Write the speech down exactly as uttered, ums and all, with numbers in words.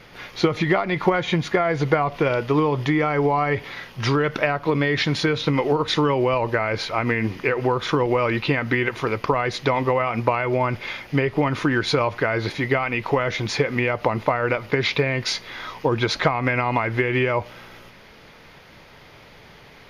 So if you got any questions, guys, about the, the little D I Y drip acclimation system, it works real well, guys. I mean, it works real well. You can't beat it for the price. Don't go out and buy one. Make one for yourself, guys. If you got any questions, hit me up on Fired Up Fish Tanks or just comment on my video.